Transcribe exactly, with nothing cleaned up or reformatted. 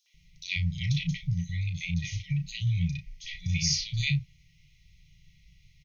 I wanted to bring a different tone to the sweat.